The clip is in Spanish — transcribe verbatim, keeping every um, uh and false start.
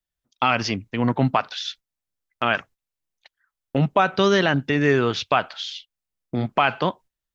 A ver, sí, tengo uno con patos. A ver, un pato delante de dos patos. Un pato